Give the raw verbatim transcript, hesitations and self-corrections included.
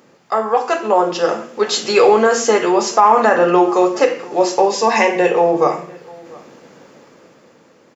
A rocket launcher, which the owner said was found at a local tip, was also handed over.